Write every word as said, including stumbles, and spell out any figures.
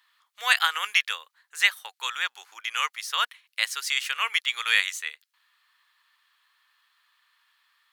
মই আনন্দিত যে সকলোৱে বহুদিনৰ পিছত এছ'চিয়েশ্যনৰ মিটিঙলৈ আহিছে।